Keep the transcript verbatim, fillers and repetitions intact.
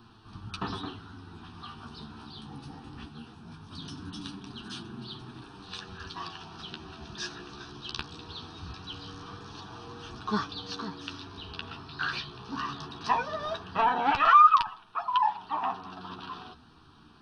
Squirrel, squirrel.